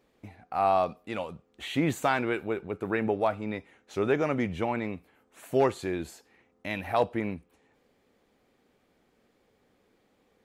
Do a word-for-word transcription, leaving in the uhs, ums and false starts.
uh, you know, she's signed with, with, with the Rainbow Wahine. So they're going to be joining forces and helping